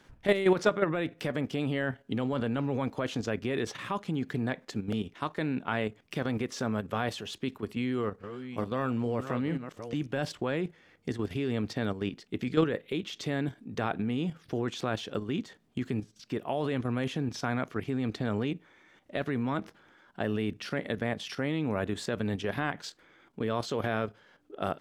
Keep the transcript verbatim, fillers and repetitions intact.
Hey, what's up, everybody? Kevin King here. You know, one of the number one questions I get is how can you connect to me? How can I, Kevin, get some advice or speak with you or, or learn more from you? The best way is with Helium ten Elite. If you go to h ten dot me forward slash elite, you can get all the information and sign up for Helium ten Elite. Every month, I lead tra- advanced training where I do seven ninja hacks. We also have uh,